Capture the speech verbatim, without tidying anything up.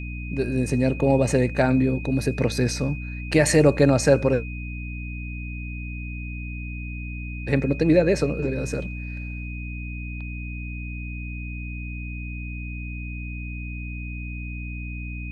de, de enseñar cómo va a ser el cambio, cómo es el proceso, qué hacer o qué no hacer. Por ejemplo, no tengo idea de eso, ¿no? Debería hacer.